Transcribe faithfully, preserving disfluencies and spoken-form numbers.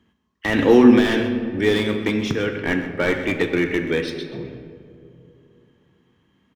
An old man wearing a pink shirt and brightly decorated vest.